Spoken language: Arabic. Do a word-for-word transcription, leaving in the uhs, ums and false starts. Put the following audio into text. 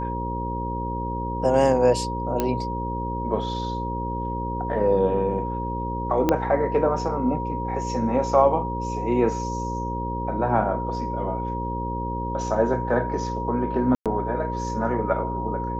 تمام يا باشا، وريني. بص، آه، اقول لك حاجه كده مثلا ممكن تحس ان هي صعبه، بس هي س- حلها بسيط قوي على فكره. بس عايزك تركز في كل كلمه اللي بقولها لك في السيناريو اللي هقوله لك ده.